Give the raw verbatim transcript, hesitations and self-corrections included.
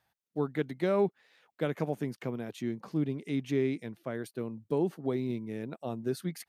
we're good to go. We've got a couple things coming at you, including A J and Firestone both weighing in on this week's